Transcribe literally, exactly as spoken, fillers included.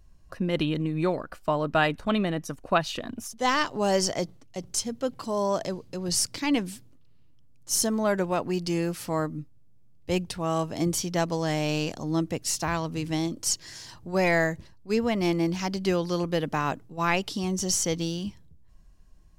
committee in New York, followed by twenty minutes of questions. That was a, a typical, it, it was kind of similar to what we do for Big twelve, N C double A, Olympic style of events, where we went in and had to do a little bit about why Kansas City,